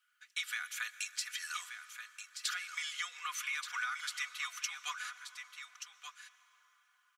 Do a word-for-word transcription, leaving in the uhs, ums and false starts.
I hvert fald indtil videre. Tre millioner flere polakker stemte i oktober.